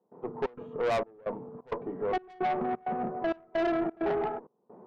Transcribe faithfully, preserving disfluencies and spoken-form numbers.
Of course, around the um, hook he goes.